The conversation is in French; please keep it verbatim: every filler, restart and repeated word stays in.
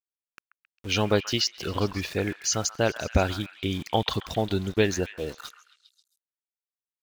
Jean-Baptiste Rebuffel s'installe à Paris et y entreprend de nouvelles affaires.